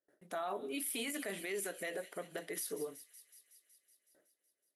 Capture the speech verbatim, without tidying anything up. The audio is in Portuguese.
e tal, e física, às vezes, até da própria da pessoa.